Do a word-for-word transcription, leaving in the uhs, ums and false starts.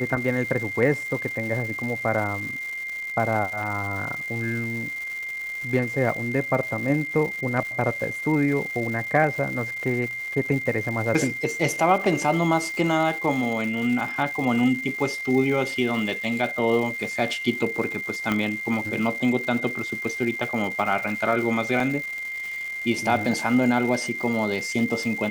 también el presupuesto que tengas así como para, para un, bien sea un departamento, un aparta estudio o una casa, no sé qué, qué te interesa más a Pues ti. es- estaba pensando más que nada como en un, ajá, como en un tipo estudio así donde tenga todo, que sea chiquito, porque pues también como que Ujú, no tengo tanto presupuesto ahorita como para rentar algo más grande. Y estaba ujú. pensando en algo así como de ciento cincuenta